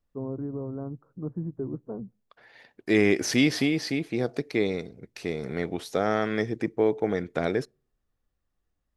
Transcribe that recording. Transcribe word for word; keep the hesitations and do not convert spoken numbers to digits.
como ruido blanco. No sé si te gustan. Eh, sí, sí, sí, fíjate que, que me gustan ese tipo de documentales.